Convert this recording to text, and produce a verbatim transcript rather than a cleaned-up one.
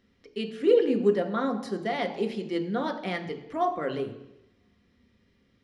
It really would amount to that if he did not end it properly.